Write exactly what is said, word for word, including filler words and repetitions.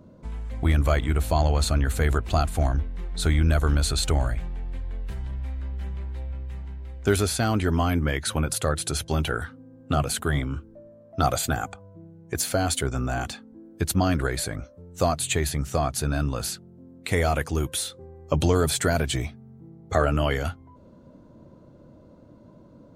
We invite you to follow us on your favorite platform so you never miss a story. There's a sound your mind makes when it starts to splinter. Not a scream, not a snap. It's faster than that. It's mind racing, thoughts chasing thoughts in endless, chaotic loops, a blur of strategy, paranoia,